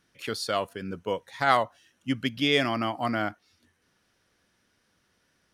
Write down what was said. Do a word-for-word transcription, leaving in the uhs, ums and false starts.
yourself in the book, how you begin on a on a